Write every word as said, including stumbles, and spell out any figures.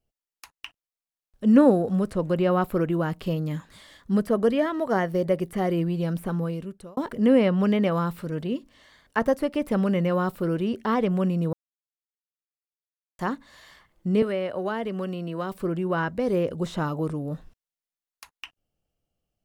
Nũ mũtongoria wa bũrũri wa Kenya? Mũtongoria mũgathe ndagĩtarĩ William Samoei Ruto nĩwe mũnene wa bũrũri. Atatuĩkĩte mũnene wa bũrũri arĩ mũnini wa nĩwe warĩ mũnini wa bũrũri wa mbere gũcagũrwo.